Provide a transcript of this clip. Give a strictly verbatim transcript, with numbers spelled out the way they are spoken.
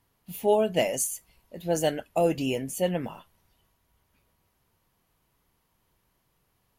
Before this, it was an Odeon cinema.